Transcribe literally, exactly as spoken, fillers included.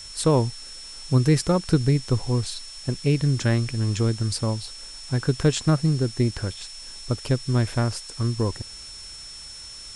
So, when they stopped to bait the horse, and ate and drank and enjoyed themselves, I could touch nothing that they touched, but kept my fast unbroken.